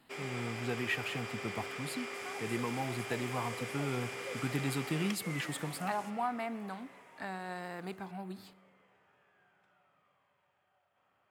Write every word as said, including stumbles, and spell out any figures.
Heu, vous avez cherché un petit peu partout aussi? Il y a des moments où vous êtes allés voir un petit peu, heu, du côté de l'ésotérisme, des choses comme ça? Alors moi-même, non. Heu, mes parents, oui.